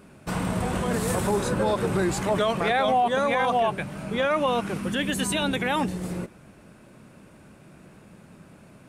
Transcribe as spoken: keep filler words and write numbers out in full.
I'm also walking, please. Come on. We are walking, we are walking. We are walking. Would you like us to sit on the ground?